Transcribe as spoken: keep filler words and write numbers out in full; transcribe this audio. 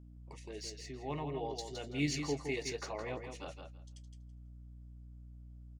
who won awards for their musical theatre choreographer.